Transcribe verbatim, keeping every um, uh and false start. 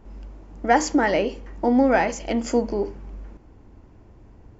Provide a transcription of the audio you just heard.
Ras Malai Omurice and Fugu